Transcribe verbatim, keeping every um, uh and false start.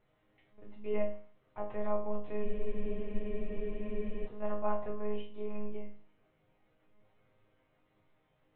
Сбер, а ты работаешь, зарабатываешь деньги?